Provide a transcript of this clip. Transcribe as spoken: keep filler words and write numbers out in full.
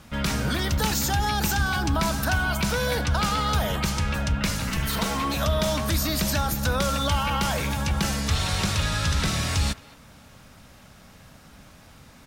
Leave the shadows on my past behind. Told me, oh, this is just a lie.